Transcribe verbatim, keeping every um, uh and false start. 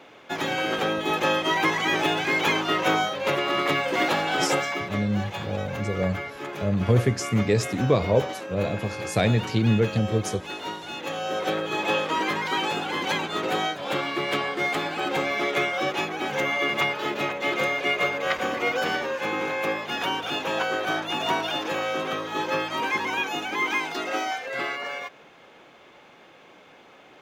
Einen äh, unserer ähm, häufigsten Gäste überhaupt, weil einfach seine Themen wirklich am Puls hat.